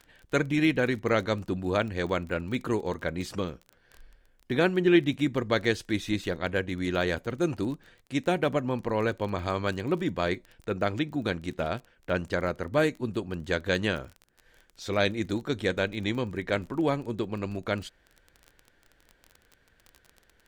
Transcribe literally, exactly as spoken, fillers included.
terdiri dari beragam tumbuhan, hewan, dan mikroorganisme. Dengan menyelidiki berbagai spesies yang ada di wilayah tertentu, kita dapat memperoleh pemahaman yang lebih baik tentang lingkungan kita dan cara terbaik untuk menjaganya. Selain itu, kegiatan ini memberikan peluang untuk menemukan